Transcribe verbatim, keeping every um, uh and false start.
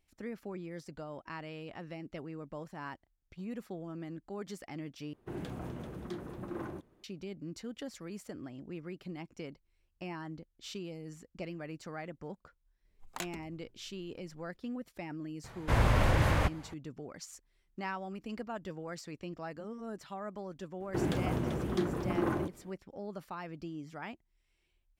three or four years ago at a event that we were both at. Beautiful woman, gorgeous energy. She did until just recently. We reconnected, and she is getting ready to write a book, and she is working with families who are into divorce. Now, when we think about divorce, we think like, oh, it's horrible, divorce, death, disease, death. It's with all the five D's, right?